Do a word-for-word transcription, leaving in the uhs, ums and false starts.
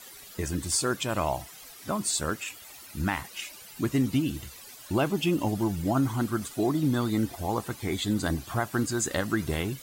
isn't to search at all. Don't search. Match with Indeed. Leveraging over one hundred forty million qualifications and preferences every day,